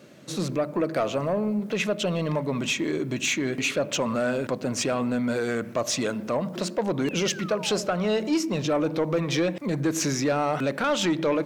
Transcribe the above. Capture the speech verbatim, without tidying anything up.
Z braku lekarza, no, te świadczenia nie mogą być, być świadczone potencjalnym pacjentom. To spowoduje, że szpital przestanie istnieć, ale to będzie decyzja lekarzy i to